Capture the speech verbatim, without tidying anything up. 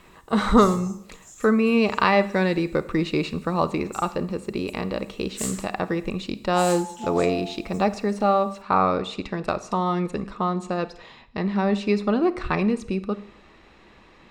Um, for me, I've grown a deep appreciation for Halsey's authenticity and dedication to everything she does, the way she conducts herself, how she turns out songs and concepts, and how she is one of the kindest people